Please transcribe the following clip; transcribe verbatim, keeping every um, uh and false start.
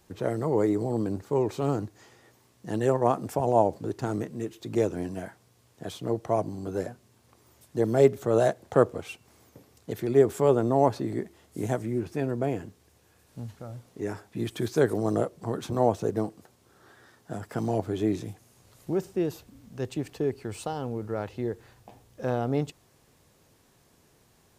Which there's no way you want them in full sun, and they'll rot and fall off by the time it knits together in there. That's no problem with that. They're made for that purpose. If you live further north, you you have to use a thinner band. Okay. Yeah, if you use too thick a one up where it's north, they don't uh, come off as easy. With this that you've took your sign wood right here, uh, I mean.